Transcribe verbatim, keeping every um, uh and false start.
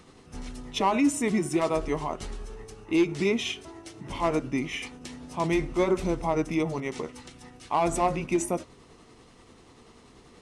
चालीस से भी ज्यादा त्योहार, एक देश भारत देश, हमें गर्व है भारतीय होने पर। आजादी के साथ